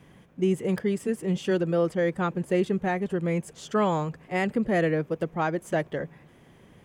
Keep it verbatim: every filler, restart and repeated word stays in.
These increases ensure the military compensation package remains strong and competitive with the private sector.